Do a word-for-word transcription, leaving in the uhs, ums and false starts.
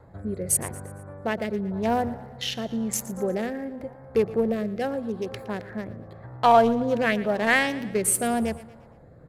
می‌رسد و در این میان شبی است بلند به بلندای یک فرهنگ. آیینی رنگارنگ به سان